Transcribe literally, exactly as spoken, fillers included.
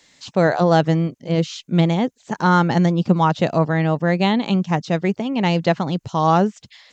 for eleven-ish minutes. Um, and then you can watch it over and over again and catch everything. And I've definitely paused